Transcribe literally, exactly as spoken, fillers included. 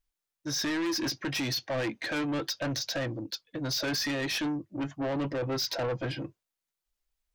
The series is produced by KoMut Entertainment in association with Warner Brothers Television.